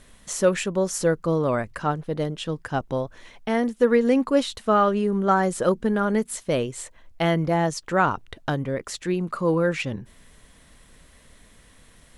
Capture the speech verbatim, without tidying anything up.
sociable circle or a confidential couple, and the relinquished volume lies open on its face and as dropped under extreme coercion.